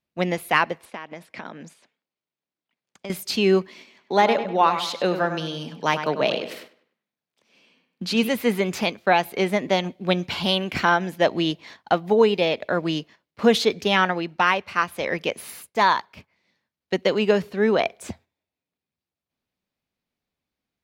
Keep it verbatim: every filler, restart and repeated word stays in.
when the Sabbath sadness comes is to let it wash over me like a wave. Jesus' intent for us isn't then when pain comes that we avoid it or we push it down or we bypass it or get stuck, but that we go through it.